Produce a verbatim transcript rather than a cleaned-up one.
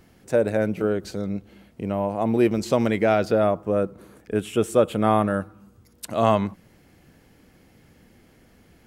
Ted Hendricks, and, you know, I'm leaving so many guys out, but it's just such an honor. Um,